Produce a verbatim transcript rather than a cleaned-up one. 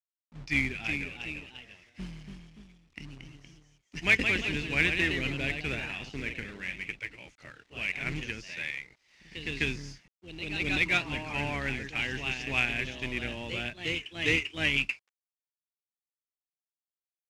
Dude, I don't know. My question is, why did they run back to the house when they could have ran to get the golf cart? Like, I'm just saying. Because when they, when they got in the car and the tires were slashed and, you know, all that, they, like,